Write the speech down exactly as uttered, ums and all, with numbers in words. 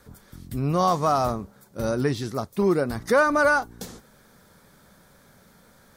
nova uh, legislatura na Câmara.